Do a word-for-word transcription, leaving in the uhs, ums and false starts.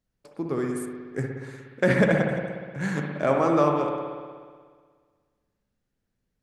Tipo dois. É uma nova.